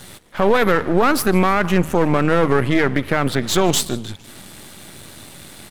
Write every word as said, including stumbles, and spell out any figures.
However, once the margin for maneuver here becomes exhausted,